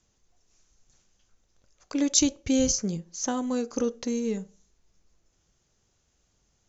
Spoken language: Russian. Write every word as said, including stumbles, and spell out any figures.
включить песни самые крутые